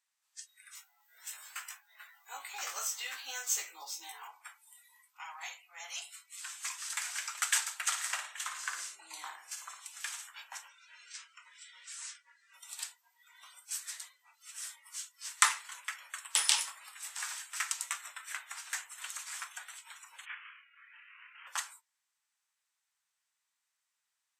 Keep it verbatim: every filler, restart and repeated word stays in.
Okay, let's do hand signals now. All right, ready? Yeah.